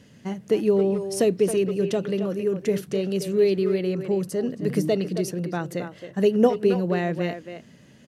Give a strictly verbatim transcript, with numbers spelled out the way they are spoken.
that you're so busy that you're juggling or that you're drifting is really, really important, because then you can do something about it. I think not being aware of it